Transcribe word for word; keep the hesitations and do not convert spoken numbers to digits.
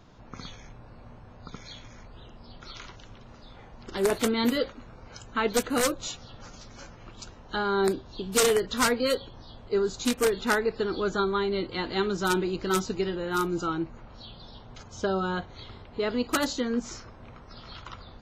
I recommend it. Hydra Coach. Um, you can get it at Target. It was cheaper at Target than it was online at, at Amazon, but you can also get it at Amazon. So uh, if you have any questions,